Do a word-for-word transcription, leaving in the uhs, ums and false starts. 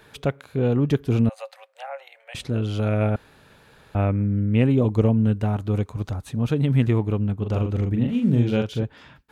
Tak ludzie, którzy nas zatrudniali, myślę, że mieli ogromny dar do rekrutacji. Może nie mieli ogromnego daru do robienia innych rzeczy,